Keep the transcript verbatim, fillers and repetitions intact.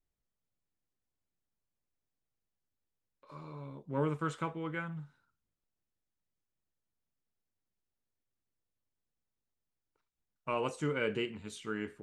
Oh, what were the first couple again? Uh, let's do a date in history